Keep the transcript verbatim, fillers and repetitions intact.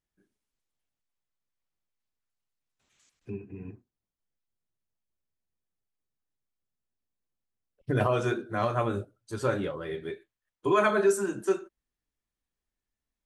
嗯嗯，然后是然后他们就算有了也没，不过他们就是这